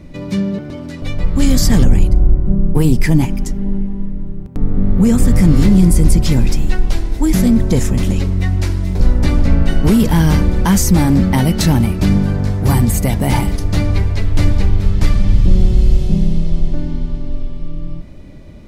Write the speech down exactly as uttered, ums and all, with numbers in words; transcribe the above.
We accelerate. We connect. We offer convenience and security. We think differently. We are Assmann Electronic. One step ahead.